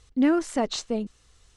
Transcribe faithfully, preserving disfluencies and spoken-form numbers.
No such thing.